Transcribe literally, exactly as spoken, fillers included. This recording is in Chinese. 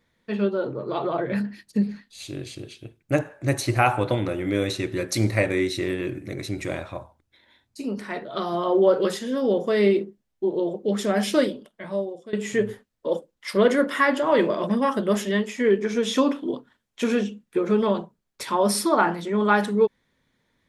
退休的老老老人。是是是。那那其他活动呢？有没有一些比较静态的一些那个兴趣爱好？静态的，呃，我我其实我会，我我我喜欢摄影，然后我会去，我除了就是拍照以外，我会花很多时间去就是修图，就是比如说那种调色啊那些用 Lightroom。